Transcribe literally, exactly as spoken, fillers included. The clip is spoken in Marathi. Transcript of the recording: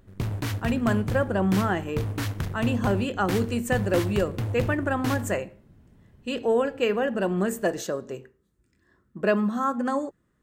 आणि मंत्र ब्रह्म आहे आणि हवी आहुतीचं द्रव्य ते पण ब्रह्मच आहे. ही ओळ केवळ ब्रह्मच दर्शवते. ब्रह्माग्नौ